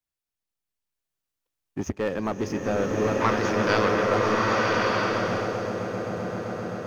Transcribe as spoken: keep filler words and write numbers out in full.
Dice que es más visitado el lugar. Más visitado el lugar.